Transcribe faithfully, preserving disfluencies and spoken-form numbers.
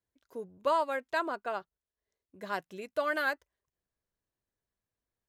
खुब्ब आवडटा म्हाका. घातली तोंडात